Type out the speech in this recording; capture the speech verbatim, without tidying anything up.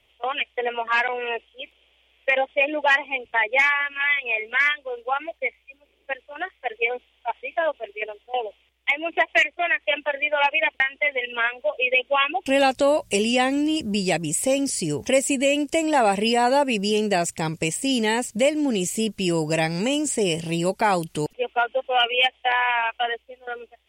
Este, le mojaron aquí, pero sí hay lugares en Cayama, en El Mango, en Guamo, que sí muchas personas perdieron sus casitas, lo perdieron todo. Hay muchas personas que han perdido la vida antes del Mango y de Guamo. Relató Eliani Villavicencio, residente en la barriada Viviendas Campesinas del municipio Granmense, Río Cauto. Río Cauto todavía está padeciendo de muchas